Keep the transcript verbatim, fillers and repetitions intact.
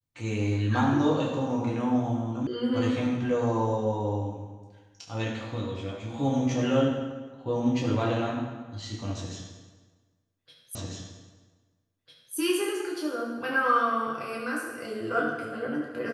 que el mando es como que no, no por Ujú. ejemplo, a ver, ¿qué juego yo? Yo juego mucho al LOL, juego mucho el Valorant, no sé si conoces. ¿Conoces? Sí, sí lo he escuchado. Bueno, eh, más el LOL que el Valorant, pero